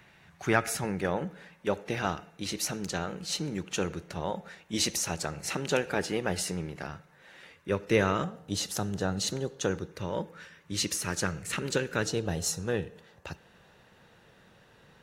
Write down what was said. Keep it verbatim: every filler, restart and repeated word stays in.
구약 성경 역대하 이십삼 장 십육 절부터 이십사 장 삼 절까지의 말씀입니다. 역대하 이십삼 장 십육 절부터 이십사 장 삼 절까지의 말씀을